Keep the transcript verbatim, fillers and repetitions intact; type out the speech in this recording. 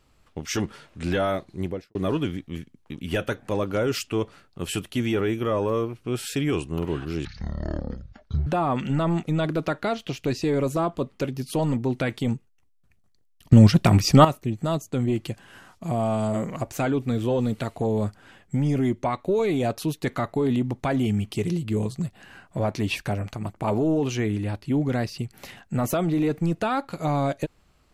В общем, для небольшого народа, я так полагаю, что все-таки вера играла серьезную роль в жизни. Да, нам иногда так кажется, что Северо-Запад традиционно был таким, ну, уже там в восемнадцатом-девятнадцатом веке, абсолютной зоной такого мира и покоя и отсутствия какой-либо полемики религиозной, в отличие, скажем, там, от Поволжья или от юга России. На самом деле это не так.